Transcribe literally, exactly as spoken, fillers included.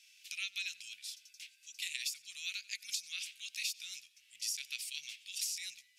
Trabalhadores. O que resta por hora é continuar protestando e, de certa forma, torcendo